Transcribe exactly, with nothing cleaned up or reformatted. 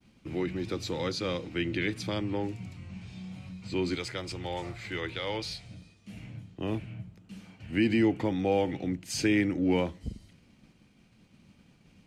wo ich mich dazu äußere wegen Gerichtsverhandlungen. So sieht das Ganze morgen für euch aus. Ja. Video kommt morgen um zehn Uhr.